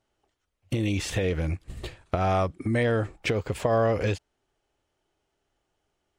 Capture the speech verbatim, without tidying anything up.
in East Haven. Uh, Mayor Joe Cafaro is